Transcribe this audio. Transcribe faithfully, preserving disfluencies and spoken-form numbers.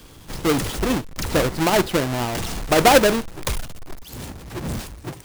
stage three. So it's my turn now. Bye bye, buddy.